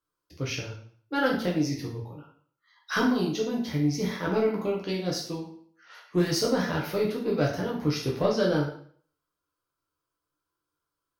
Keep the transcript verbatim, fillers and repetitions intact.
باشم، منم کنیزی تو بکنم. اما اینجا من کنیزی همه رو میکنم غیر از تو. رو حساب حرفای تو به وطنم پشت پا زدم.